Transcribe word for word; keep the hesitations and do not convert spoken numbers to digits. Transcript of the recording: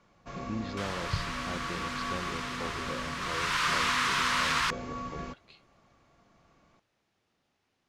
These laws have been extended over the entire South to the French Republic.